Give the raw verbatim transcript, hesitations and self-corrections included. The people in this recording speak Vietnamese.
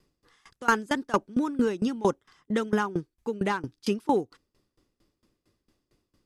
Toàn dân tộc muôn người như một, đồng lòng cùng Đảng, Chính phủ.